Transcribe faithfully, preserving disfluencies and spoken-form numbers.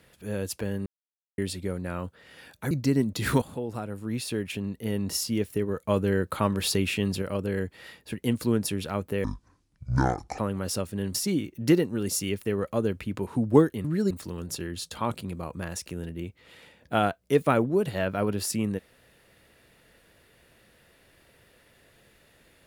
Uh, it's been years ago now. I didn't do a whole lot of research and and see if there were other conversations or other sort of influencers out there calling myself an M C. Didn't really see if there were other people who were in really influencers talking about masculinity. Uh, if I would have, I would have seen that